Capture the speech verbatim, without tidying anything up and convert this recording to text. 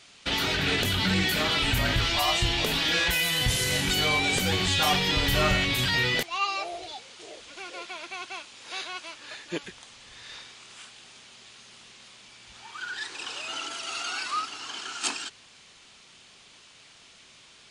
Until this thing stops doing that.